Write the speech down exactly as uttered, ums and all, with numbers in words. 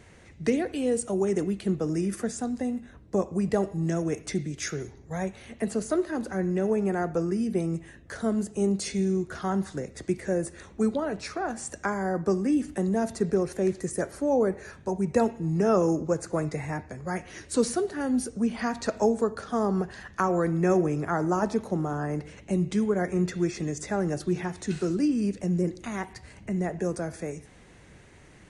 There is a way that we can believe for something, but we don't know it to be true, right? And so sometimes our knowing and our believing comes into conflict because we want to trust our belief enough to build faith to step forward, but we don't know what's going to happen, right? So sometimes we have to overcome our knowing, our logical mind, and do what our intuition is telling us. We have to believe and then act, and that builds our faith.